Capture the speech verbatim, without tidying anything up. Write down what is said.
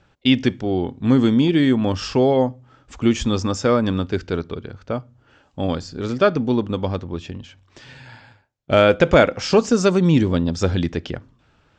І, типу, ми вимірюємо, що включено з населенням на тих територіях. Так? Ось. Результати були б набагато плачевніші. Е, тепер, що це за вимірювання взагалі таке?